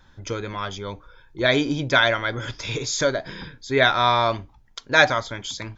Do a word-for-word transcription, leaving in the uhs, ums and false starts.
Joe DiMaggio. Yeah, he, he died on my birthday. So that so yeah, um, that's also interesting.